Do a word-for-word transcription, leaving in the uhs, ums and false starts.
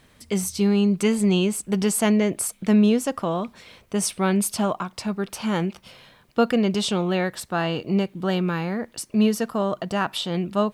is doing Disney's The Descendants, the musical. This runs till October tenth. Book and additional lyrics by Nick Blaemire. Musical adaptation, vocal